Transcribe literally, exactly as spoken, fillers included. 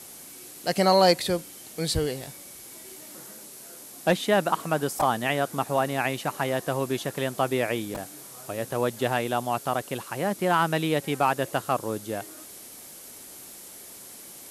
لكن الله يكتب ونسويها. الشاب أحمد الصانع يطمح أن يعيش حياته بشكل طبيعي ويتوجه إلى معترك الحياة العملية بعد التخرج.